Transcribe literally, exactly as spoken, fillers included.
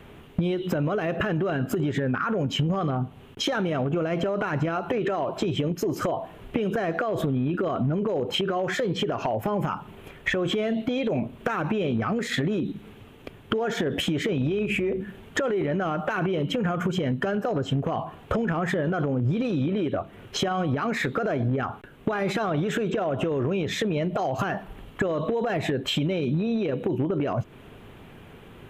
你怎么来判断自己是哪种情况呢？下面我就来教大家对照进行自测，并再告诉你一个能够提高肾气的好方法。首先，第一种，大便阳实力，多是脾肾阴虚。这类人呢，大便经常出现干燥的情况，通常是那种一粒一粒的，像羊屎疙瘩一样。晚上一睡觉就容易失眠盗汗，这多半是体内阴液不足的表现。